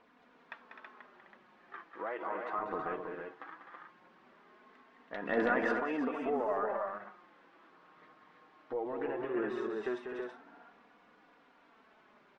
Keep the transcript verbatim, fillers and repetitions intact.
right on top of it. And as I explained before, what we're going to do is just, just